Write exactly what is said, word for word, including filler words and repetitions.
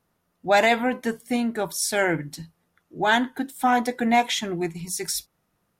Whatever the thing observed, one could find a connection with his experience.